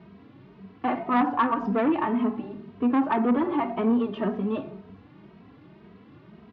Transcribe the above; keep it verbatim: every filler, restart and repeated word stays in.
At first, I was very unhappy because I didn't have any interest in it.